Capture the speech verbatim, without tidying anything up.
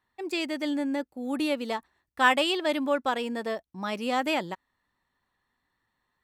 ചെയ്തതിൽ നിന്ന് കൂടിയ വില കടയിൽ വരുമ്പോൾ പറയുന്നത് മര്യാദയല്ല.